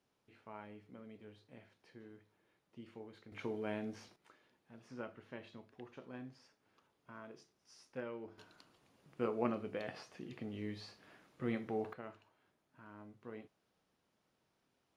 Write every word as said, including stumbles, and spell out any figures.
five millimeter f two defocus control lens. And this is a professional portrait lens, and it's still the one of the best that you can use. Brilliant bokeh, um, brilliant